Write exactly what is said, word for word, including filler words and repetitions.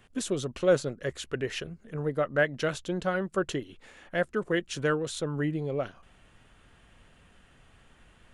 This was a pleasant expedition, and we got back just in time for tea, after which there was some reading aloud.